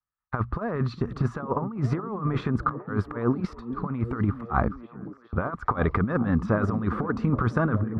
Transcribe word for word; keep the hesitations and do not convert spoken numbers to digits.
have pledged to sell only zero-emissions cars by at least twenty thirty-five. That's quite a commitment, as only fourteen percent of new